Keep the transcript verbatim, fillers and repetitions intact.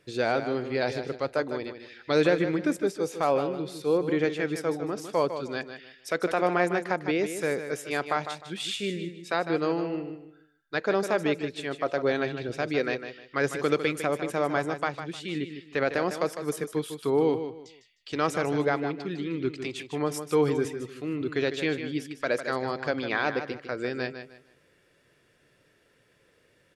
Já de uma viagem para Patagônia. Mas eu já vi muitas pessoas falando sobre, eu já tinha visto algumas fotos, né? Só que eu tava mais na cabeça, assim, a parte do Chile, sabe? Eu não... Não é que eu não sabia que ele tinha Patagônia na Argentina, eu sabia, né? Mas assim, quando eu pensava, eu pensava mais na parte do Chile. Teve até umas fotos que você postou, que, nossa, era um lugar muito lindo, que tem tipo umas torres assim no fundo, que eu já tinha visto, que parece que é uma caminhada que tem que fazer, né?